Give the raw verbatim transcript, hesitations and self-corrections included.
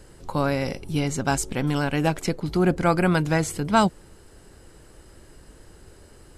koje je za vas spremila redakcija Kulture programa dvesta dva.